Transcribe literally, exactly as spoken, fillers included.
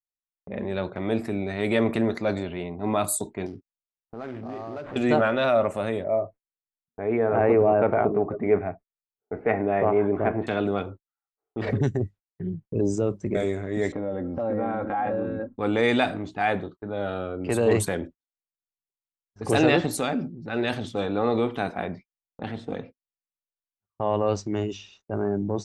يعني لو كملت اللي هي جايه من كلمه لاكجري، يعني هم قصوا الكلمه. اه لاكجري فهمتها. معناها رفاهيه، اه. فهي لو كنت ايوه فكرت كنت فعلا. ممكن تجيبها، بس احنا يعني ايه صح بنخاف صح. نشغل دماغنا. بالظبط كده. ايوه هي كده لجنة. كده طيب تعادل آه ولا ايه؟ لا مش تعادل كده، كده السكور ايه؟ ثابت. سكور اسألني آخر ثابت. سؤال، اسألني آخر سؤال، لو أنا جاوبت هتعادل. آخر سؤال. خلاص ماشي تمام. بص